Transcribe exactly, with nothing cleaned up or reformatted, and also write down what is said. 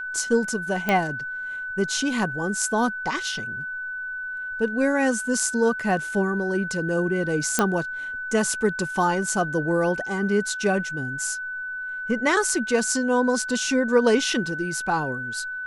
tilt of the head that she had once thought dashing. But whereas this look had formerly denoted a somewhat desperate defiance of the world and its judgments, it now suggested an almost assured relation to these powers,